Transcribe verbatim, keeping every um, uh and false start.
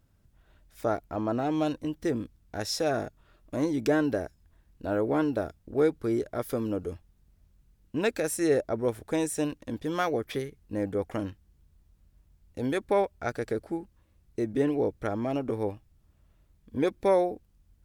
fa amanaman ntam ahyɛ a ɔne Uganda na Rwanda wɔ apuei afam no do. Ne kɛse yɛ aborɔfo kwansin mpem awɔtwe na edokran. Mmepɔw akakaku ebien wɔ prama no do hɔ. Mmepɔw